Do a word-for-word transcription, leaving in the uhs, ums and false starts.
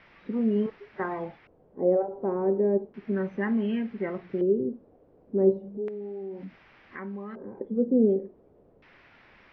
destruindo e tal. Aí ela paga, tipo, financiamento que ela fez, mas, tipo, a mãe, tipo assim,